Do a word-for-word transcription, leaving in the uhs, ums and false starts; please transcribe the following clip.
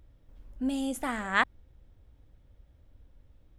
เมษา